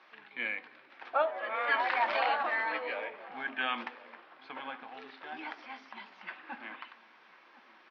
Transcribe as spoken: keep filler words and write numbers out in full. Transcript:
Okay. Oh. Would um, somebody like to hold this guy? Yes, yes, yes. Here.